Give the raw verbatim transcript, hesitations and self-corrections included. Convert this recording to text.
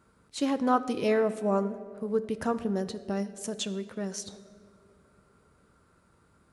She had not the air of one who would be complimented by such a request.